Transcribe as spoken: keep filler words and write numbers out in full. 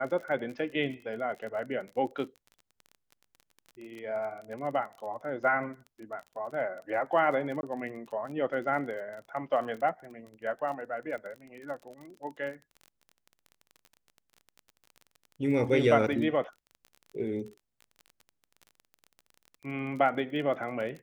ta rất hay đến check-in, đấy là cái bãi biển Vô Cực. Thì uh, nếu mà bạn có thời gian thì bạn có thể ghé qua đấy. Nếu mà có mình có nhiều thời gian để thăm toàn miền Bắc thì mình ghé qua mấy bãi biển đấy, mình nghĩ là cũng ok. Nhưng mà bây giờ bạn định đi vào ừ. uhm, bạn định đi vào tháng mấy?